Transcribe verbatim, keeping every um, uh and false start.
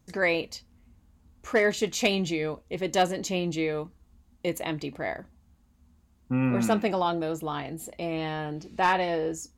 great. Prayer should change you. If it doesn't change you, it's empty prayer. Mm. Or something along those lines. And that is